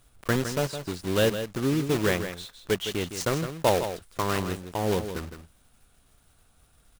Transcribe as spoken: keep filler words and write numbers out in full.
Princess was led through the ranks, but she had some fault to find with all of them.